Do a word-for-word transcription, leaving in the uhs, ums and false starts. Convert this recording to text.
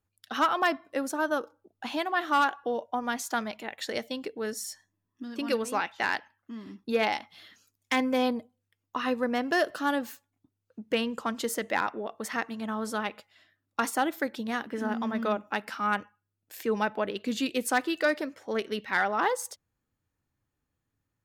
heart on my, it was either a hand on my heart or on my stomach, actually. I think it was, was I think it was like that. Mm. Yeah. And then I remember kind of being conscious about what was happening, and I was like, I started freaking out because, mm. I, oh my God, I can't feel my body, because you, it's like you go completely paralyzed.